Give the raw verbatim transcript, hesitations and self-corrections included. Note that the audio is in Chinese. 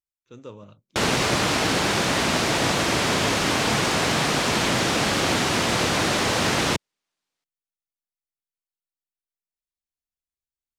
真的吗？